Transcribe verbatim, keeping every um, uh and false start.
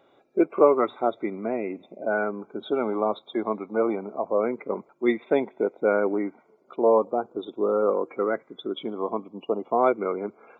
Good progress has been made. Um, considering we lost two hundred million of our income, we think that uh, we've clawed back, as it were, or corrected to the tune of one hundred twenty-five million.